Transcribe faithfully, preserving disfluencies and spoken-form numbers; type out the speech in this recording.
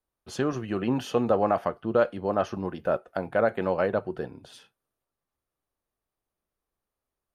Els seus violins són de bona factura i bona sonoritat, encara que no gaire potents.